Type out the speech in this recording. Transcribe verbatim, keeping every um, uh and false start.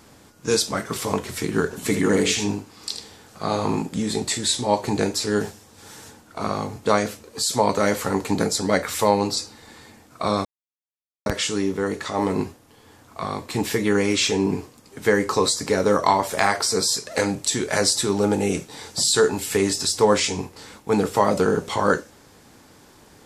this microphone configuration um, using two small condenser, um, diaph small diaphragm condenser microphones. Uh, actually a very common uh, configuration, very close together, off axis, and to as to eliminate certain phase distortion when they're farther apart.